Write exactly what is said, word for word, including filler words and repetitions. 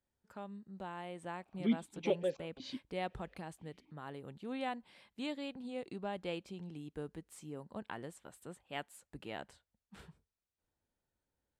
Willkommen bei Sag mir, was du denkst, Babe, der Podcast mit Marley und Julian. Wir reden hier über Dating, Liebe, Beziehung und alles, was das Herz begehrt.